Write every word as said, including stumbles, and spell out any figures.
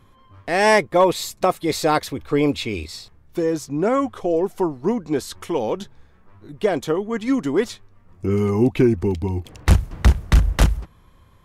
Eh, go stuff your socks with cream cheese. There's no call for rudeness, Claude. Ganto, would you do it? Uh, okay, Bobo.